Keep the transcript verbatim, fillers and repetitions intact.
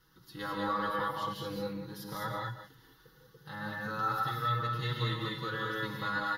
So you have a lot of options in this car. And uh, after you run the cable, you can put everything back.